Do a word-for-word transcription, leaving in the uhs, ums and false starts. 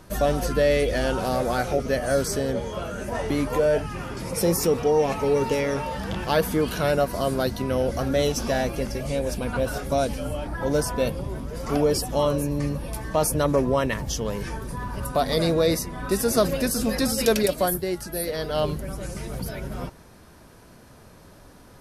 Fun today, and um, I hope that everything be good. Since the boardwalk over there, I feel kind of um like you know amazed that I get to hang with my best bud Elizabeth, who is on bus number one actually. But anyways, this is a this is this is gonna be a fun day today, and um.